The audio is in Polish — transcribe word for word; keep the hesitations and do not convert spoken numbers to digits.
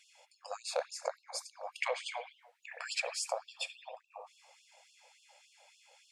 Lajsiak z taką stanowczością, jakby chciał stąpić w bóg.